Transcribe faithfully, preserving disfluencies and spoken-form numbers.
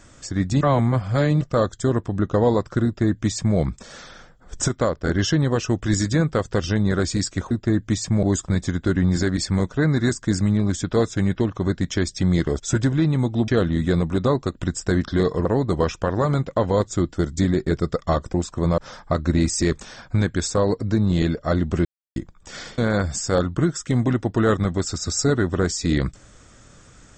Среди Хайнта актер опубликовал открытое письмо. Цитата. «Решение вашего президента о вторжении российских письмо войск на территорию независимой Украины резко изменило ситуацию не только в этой части мира. С удивлением и глубокой я наблюдал, как представители народа, ваш парламент, овацию утвердили этот акт русского на агрессии», написал Даниэль Альбрехт. С Альбрехтским были популярны в СССР и в России.